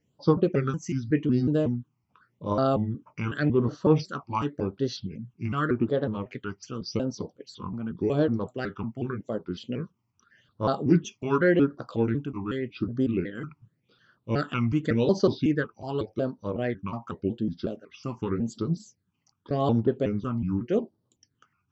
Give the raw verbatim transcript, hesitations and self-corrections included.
So dependencies between them. Um, and I'm going to first apply partitioning in order to get an architectural sense of it. So I'm going to go ahead and apply component partitioner, uh, which ordered it according to the way it should be layered. Uh, and we can also see that all of them are right now coupled to each other. So for instance, com depends on util,